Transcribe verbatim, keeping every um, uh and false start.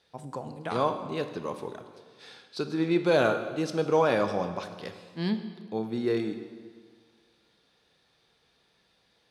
avgång då? Ja, det är en jättebra fråga. Så att vi börjar, det som är bra är att ha en backe. Mm. Och vi är ju